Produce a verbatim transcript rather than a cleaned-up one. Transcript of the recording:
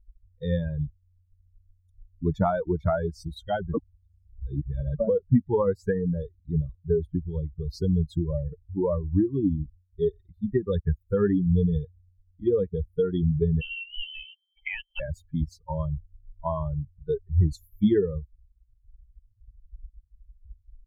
and which I which I subscribe to. Right. But people are saying that, you know, there's people like Bill Simmons who are who are really. It, he did like a thirty minute. He did like a thirty minute piece on on the his fear of